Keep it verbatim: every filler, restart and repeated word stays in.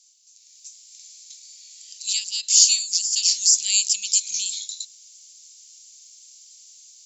Я вообще уже сажусь на этими детьми.